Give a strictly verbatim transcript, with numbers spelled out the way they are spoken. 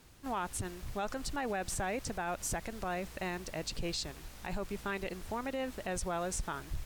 Watson. Welcome to my website about Second Life and education. I hope you find it informative as well as fun.